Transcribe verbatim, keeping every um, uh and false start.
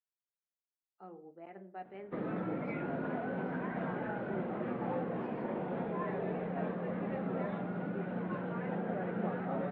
El govern va prendre les decisions necessàries.